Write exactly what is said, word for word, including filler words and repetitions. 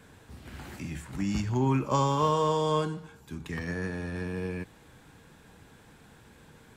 If we hold on together.